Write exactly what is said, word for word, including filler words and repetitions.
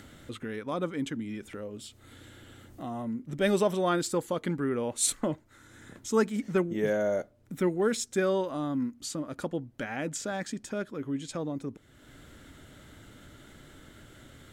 was great. A lot of intermediate throws. Um, the Bengals offensive line is still fucking brutal. So, so like the yeah, there were still um some a couple bad sacks he took. Like we just held on to the.